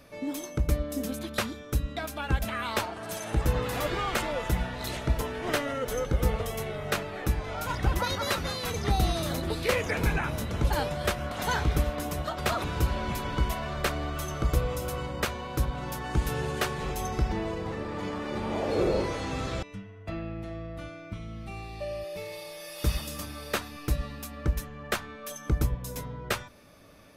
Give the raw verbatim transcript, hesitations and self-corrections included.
No, ¿no está aquí? ¡Ven para acá! ¡Aplausos! ¡Quítenmela!